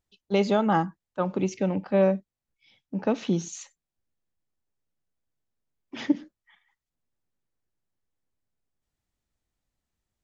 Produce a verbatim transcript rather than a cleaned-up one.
lesionar. Então, por isso que eu nunca, nunca fiz.